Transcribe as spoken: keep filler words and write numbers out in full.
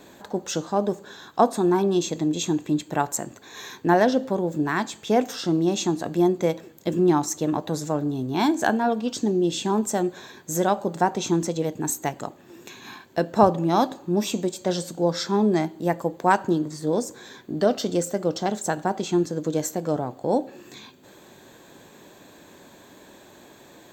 przychodów o co najmniej siedemdziesiąt pięć procent. Należy porównać pierwszy miesiąc objęty wnioskiem o to zwolnienie z analogicznym miesiącem z roku dwa tysiące dziewiętnastego. Podmiot musi być też zgłoszony jako płatnik w Z U S do trzydziestego czerwca dwa tysiące dwudziestego roku.